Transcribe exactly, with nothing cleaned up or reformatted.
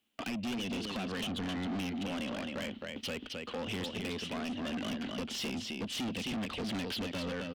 ideally those collaborations are meaningful anyway, right? Right. It's like, it's like, well, here's the baseline, and then like, let's see, let's see what the chemicals mix with other